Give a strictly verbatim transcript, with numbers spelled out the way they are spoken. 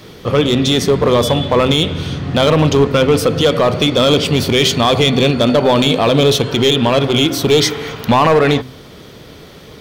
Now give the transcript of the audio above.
N G Sivaprakasam, Palani நகரமன்ற உறுப்பினர்கள் சத்யா கார்த்திக், தனலட்சுமி சுரேஷ், நாகேந்திரன், தண்டபாணி, அலமேல சக்திவேல், மலர்விழி, சுரேஷ், மாணவரணி